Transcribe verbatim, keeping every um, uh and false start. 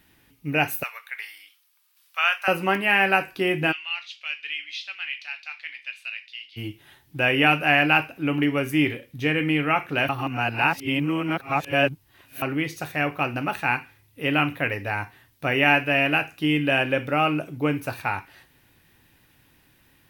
مرسته وکړي. په تازمانیا ایالت کې د مارچ په درې ویشتمه نیټه ټاکنې ترسره کیږي. د یاد ایالت لومړي وزیر جرمی راکلف حمله څلوېښت څخه یو کال دمخه اعلان کړی ده. په یاد ایالت کې له لیبرال ګوند څخه